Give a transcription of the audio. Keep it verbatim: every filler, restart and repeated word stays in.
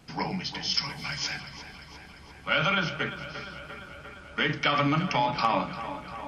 Rome has destroyed my family. Where there is great, great government or power,